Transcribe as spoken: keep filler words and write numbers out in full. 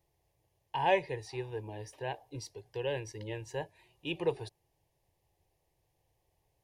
Ha ejercido de maestra, inspectora de enseñanza y profesora.